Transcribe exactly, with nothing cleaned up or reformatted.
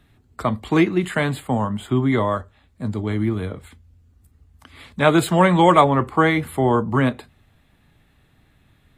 completely transforms who we are and the way we live. Now this morning, Lord, I want to pray for Brent.